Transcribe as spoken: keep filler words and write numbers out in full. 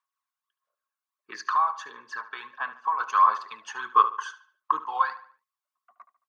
His cartoons have been anthologized in two books, Good Boy!